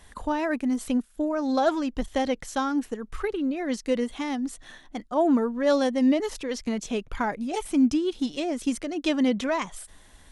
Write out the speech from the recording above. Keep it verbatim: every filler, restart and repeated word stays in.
Choir are going to sing four lovely, pathetic songs that are pretty near as good as hymns. And oh, Marilla, the minister is going to take part. Yes, indeed he is. He's going to give an address.